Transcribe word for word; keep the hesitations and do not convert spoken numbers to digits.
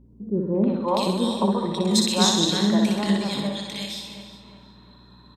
Εγώ, εγώ, όπως εκείνος και η ζωή, κάτι η καρδιά μου να τρέχει.